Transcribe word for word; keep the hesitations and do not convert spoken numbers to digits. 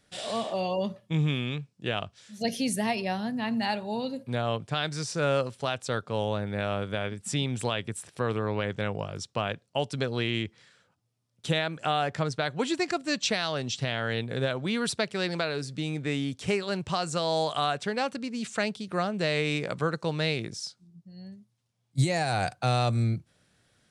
Uh-oh. Mm-hmm. Yeah. It's like, he's that young? I'm that old? No, time's just a flat circle, and uh, that it seems like it's further away than it was. But ultimately, Cam uh, comes back. What'd you think of the challenge, Taryn? That we were speculating about it as being the Kaitlyn puzzle. Uh, it turned out to be the Frankie Grande vertical maze. Mm-hmm. Yeah. Um,